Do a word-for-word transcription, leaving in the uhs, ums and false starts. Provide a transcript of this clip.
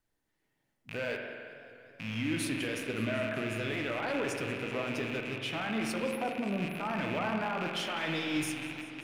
that you suggest that America is the leader. I always took it for granted that the Chinese, so what's happening in China? Why are now the Chinese